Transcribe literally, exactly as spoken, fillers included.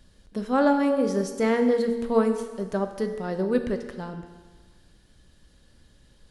The following is the standard of points adopted by the Whippet Club.